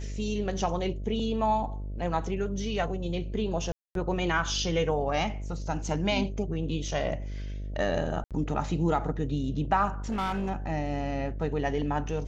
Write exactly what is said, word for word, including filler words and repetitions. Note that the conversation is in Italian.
film, diciamo nel primo, è una trilogia, quindi nel primo c'è proprio come nasce l'eroe sostanzialmente, quindi c'è eh, appunto la figura proprio di, di Batman, eh, poi quella del maggior